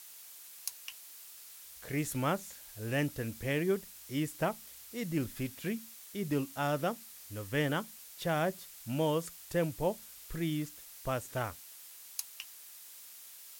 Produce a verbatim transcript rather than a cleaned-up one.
Christmas, Lenten period, Easter, Eid al-Fitr, Eid al-Adha, novena, church, mosque, temple, priest, pastor.